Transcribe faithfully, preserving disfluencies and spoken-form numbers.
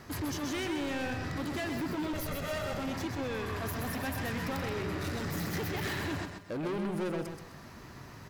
Ce qui ont changé, mais euh, en tout cas, vu comment on se retrouve dans l'équipe, euh, c'est le principal, c'est la victoire et je suis très fière. Le nouvel